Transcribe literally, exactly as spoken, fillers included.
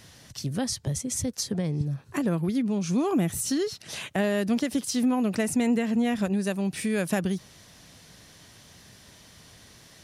qui va se passer cette semaine. Alors oui, bonjour, merci. Euh, donc effectivement, donc la semaine dernière, nous avons pu fabriquer